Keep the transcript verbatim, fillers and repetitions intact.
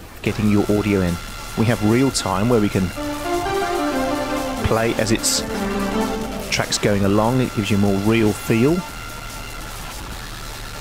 getting your audio in. We have real time where we can play as its track's going along. It gives you a more real feel.